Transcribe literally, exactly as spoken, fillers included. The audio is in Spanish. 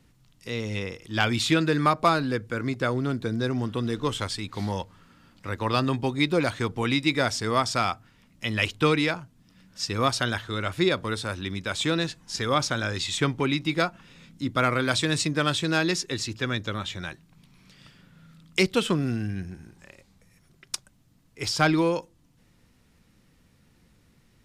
eh, la visión del mapa le permite a uno entender un montón de cosas, y como recordando un poquito, la geopolítica se basa en la historia, se basa en la geografía por esas limitaciones, se basa en la decisión política, y para relaciones internacionales el sistema internacional. Esto es un es algo